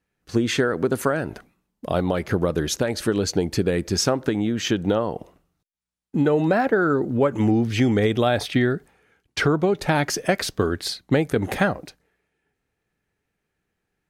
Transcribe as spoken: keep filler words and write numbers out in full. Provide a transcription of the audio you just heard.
please share it with a friend. I'm Mike Carruthers. Thanks for listening today to Something You Should Know. No matter what moves you made last year, TurboTax experts make them count.